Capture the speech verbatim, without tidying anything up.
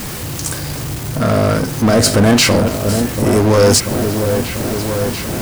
uh, my exponential, it was